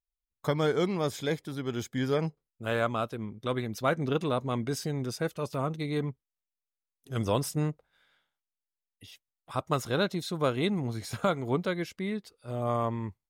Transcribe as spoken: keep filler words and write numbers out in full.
Können wir irgendwas Schlechtes über das Spiel sagen? Naja, man hat, im, glaube ich, im zweiten Drittel hat man ein bisschen das Heft aus der Hand gegeben. Ansonsten ich, hat man es relativ souverän, muss ich sagen, runtergespielt. Ähm,